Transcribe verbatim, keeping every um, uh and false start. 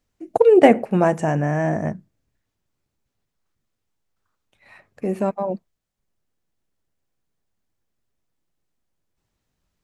새콤달콤하잖아. 그래서